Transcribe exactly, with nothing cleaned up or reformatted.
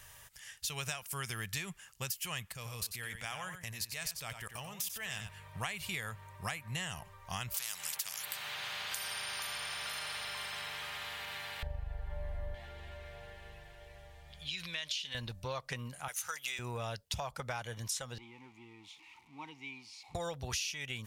So without further ado, let's join co-host Gary Bauer and his guest, Doctor Owen Strachan, right here, right now on Family Talk. You've mentioned in the book, and I've heard you uh, talk about it in some of the interviews, one of these horrible shootings